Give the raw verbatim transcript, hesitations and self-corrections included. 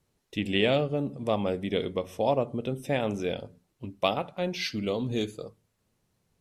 Die Lehrerin war mal wieder überfordert mit dem Fernseher und bat einen Schüler um Hilfe.